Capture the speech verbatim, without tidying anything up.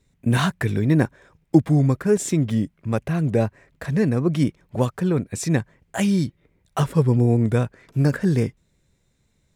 ꯅꯍꯥꯛꯀ ꯂꯣꯏꯅꯅ ꯎꯄꯨ ꯃꯈꯜꯁꯤꯡꯒꯤ ꯃꯇꯥꯡꯗ ꯈꯟꯅꯅꯕꯒꯤ ꯋꯥꯈꯜꯂꯣꯟ ꯑꯁꯤꯅ ꯑꯩ ꯑꯐꯕ ꯃꯑꯣꯡꯗ ꯉꯛꯍꯜꯂꯦ꯫